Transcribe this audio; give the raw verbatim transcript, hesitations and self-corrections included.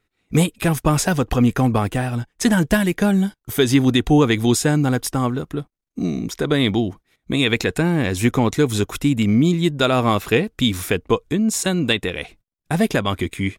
Mais quand vous pensez à votre premier compte bancaire, tu sais, dans le temps à l'école, là, vous faisiez vos dépôts avec vos scènes dans la petite enveloppe. Là. Hum, c'était bien beau. Mais avec le temps, ce vieux compte-là vous a coûté des milliers de dollars en frais, puis vous ne faites pas une scène d'intérêt. Avec la banque Q,